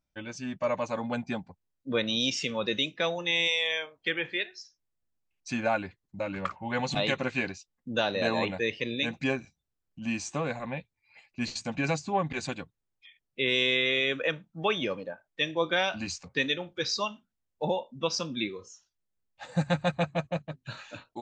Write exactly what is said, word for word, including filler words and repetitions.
Él sí, para pasar un buen tiempo. Buenísimo. ¿Te tinca un eh, qué prefieres? Sí, dale, dale, va. Juguemos un qué Ahí, prefieres. dale, De dale, ahí te una. dejé el link. Empie... Listo, déjame. Listo, ¿empiezas tú o empiezo yo? Eh, em, voy yo, mira. Tengo acá Listo. tener un pezón o dos ombligos.